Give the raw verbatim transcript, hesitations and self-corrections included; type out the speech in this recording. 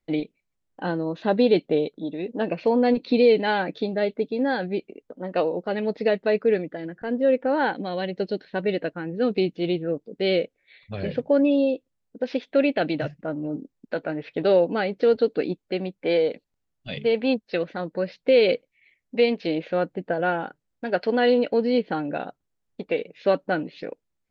り、あの、寂れている。なんかそんなに綺麗な近代的なビ、なんかお金持ちがいっぱい来るみたいな感じよりかは、まあ割とちょっと寂れた感じのビーチリゾートで、で、そはい。こに、私一人旅だったの、だったんですけど、まあ一応ちょっと行ってみて、はい。で、ビーチを散歩して、ベンチに座ってたら、なんか隣におじいさんが来て座ったんですよ。